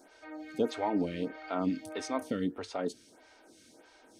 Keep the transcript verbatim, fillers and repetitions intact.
That's one way. Um, it's not very precise.